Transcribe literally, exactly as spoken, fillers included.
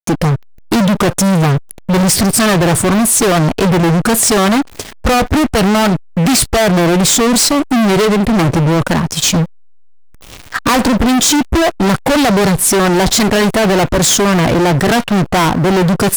educativa dell'istruzione e della formazione e dell'educazione, proprio per non disperdere risorse in meri adempimenti burocratici. Altro principio, la collaborazione, la centralità della persona e la gratuità dell'educazione